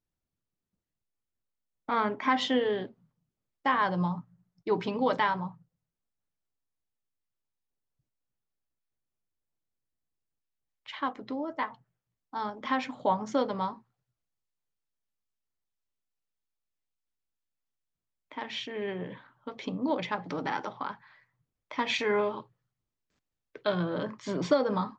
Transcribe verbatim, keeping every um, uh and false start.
嗯，它是大的吗？有苹果大吗？差不多大。嗯，它是黄色的吗？它是和苹果差不多大的话，它是呃紫色的吗？